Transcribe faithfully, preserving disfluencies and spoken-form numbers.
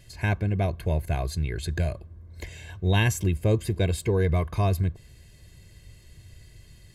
This happened about twelve thousand years ago. Lastly, folks, we've got a story about cosmic